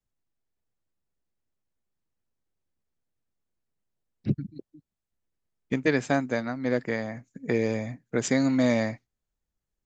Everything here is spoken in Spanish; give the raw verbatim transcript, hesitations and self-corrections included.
Qué interesante, ¿no? Mira que eh, recién me,